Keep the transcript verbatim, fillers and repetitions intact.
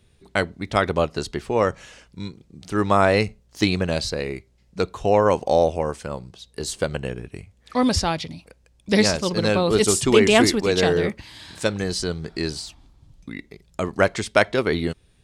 I, we talked about this before. Through my theme and essay, the core of all horror films is femininity. Or misogyny. There's yes, a little bit of both. It's, they dance with each other. Feminism is a retrospective, a